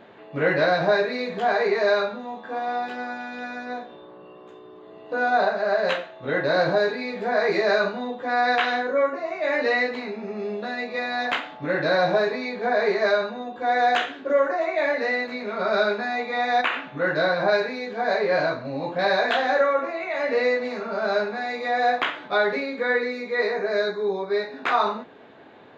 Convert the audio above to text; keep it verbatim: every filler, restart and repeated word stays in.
मृडहरिघय मुख मृडहरिघय मुख रोडेयळे निन्नय मृडहरिघय मुख रोडेयळे निन्नय मृडहरिघय मुख रोडेयळे निन्नय अडिगळिगे रघुवे